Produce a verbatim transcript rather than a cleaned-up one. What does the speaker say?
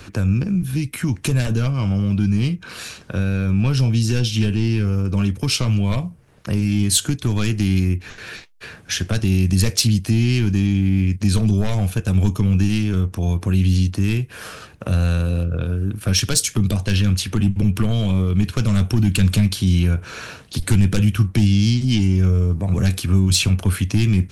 T'as même vécu au Canada à un moment donné. Euh, moi, j'envisage d'y aller euh, dans les prochains mois. Et est-ce que tu aurais des, je sais pas, des, des activités, des, des endroits en fait à me recommander pour pour les visiter? Euh, Enfin, je sais pas si tu peux me partager un petit peu les bons plans. Euh, mets-toi dans la peau de quelqu'un qui euh, qui connaît pas du tout le pays et euh, bon voilà, qui veut aussi en profiter, mais